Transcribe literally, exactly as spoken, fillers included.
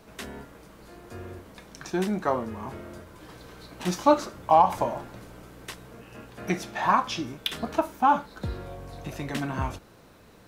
This isn't going well. This looks awful. It's patchy. What the fuck? I think I'm gonna have